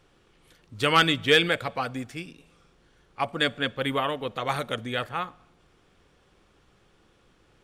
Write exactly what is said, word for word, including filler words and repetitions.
जवानी जेल में खपा दी थी, अपने अपने परिवारों को तबाह कर दिया था।